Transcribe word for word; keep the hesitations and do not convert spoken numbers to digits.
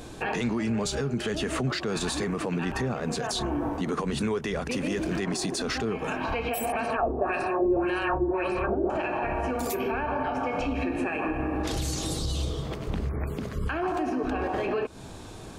Pinguin muss irgendwelche Funkstörsysteme vom Militär einsetzen. Die bekomme ich nur deaktiviert, indem ich sie zerstöre. Gefahren aus der Tiefe zeigen. Alle Besucher mit Regularien